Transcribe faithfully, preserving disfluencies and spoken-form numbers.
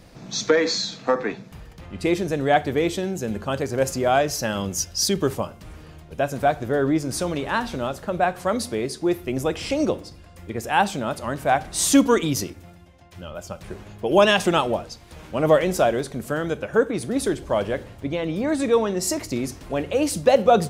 Space, herpy. Mutations and reactivations in the context of S T Is sounds super fun. But that's in fact the very reason so many astronauts come back from space with things like shingles, because astronauts are in fact super easy. No, that's not true. But one astronaut was. One of our insiders confirmed that the herpes research project began years ago in the sixties when ace bedbugs